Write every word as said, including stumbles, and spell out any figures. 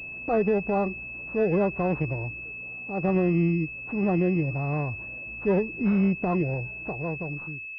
拜托方说我要找什么，啊，他们出那边远啊，就一一帮我找到东西。